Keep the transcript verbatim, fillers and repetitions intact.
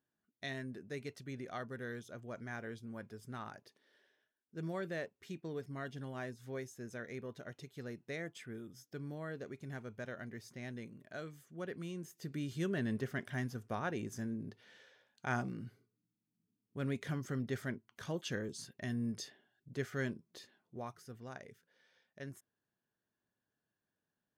and they get to be the arbiters of what matters and what does not. The more that people with marginalized voices are able to articulate their truths, the more that we can have a better understanding of what it means to be human in different kinds of bodies. And um, when we come from different cultures and different walks of life. And